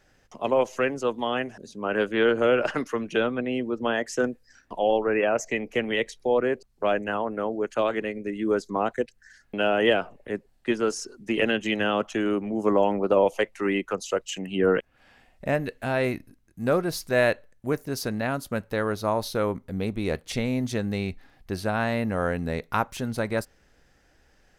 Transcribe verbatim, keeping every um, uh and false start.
A lot of friends of mine, as you might have heard, I'm from Germany with my accent, already asking, can we export it? Right now, no, we're targeting the U S market. And uh, yeah, it gives us the energy now to move along with our factory construction here. And I noticed that with this announcement, there was also maybe a change in the design or in the options, I guess.